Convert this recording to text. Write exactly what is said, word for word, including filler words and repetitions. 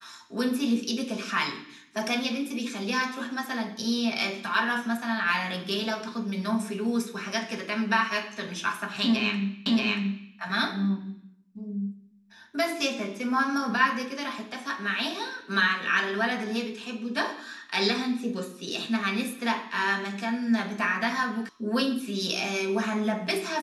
وأنتِ اللي في إيدِك الحل، فكان يا بنتي بيخلّيها تروح مثلًا إيه، آآ تتعرّف مثلًا على رجالة وتاخد منّهم فلوس وحاجات كده، تعمل بقى حاجات مش أحسن حاجة يعني، إمم، إمم، تمام؟ إمم، إمم. بس يا ستي، المهم وبعد كده راح اتفق معاها مع ال على الولد اللي هي بتحبه ده، قال لها: "أنتِ بُصّي، إحنا هنسرق آآ مكان بتاع دهب وك وأنتِ آآ وهنلبّسها